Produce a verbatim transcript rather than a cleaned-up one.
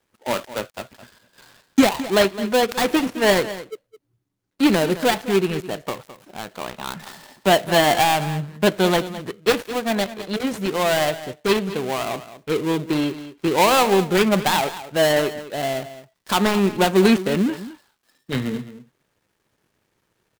or stuff. Yeah, like, but I think that, you know, the correct reading is that both are going on. But the, um, but the, like, if we're going to use the aura to save the world, it will be, the aura will bring about the uh, coming revolution, mm-hmm.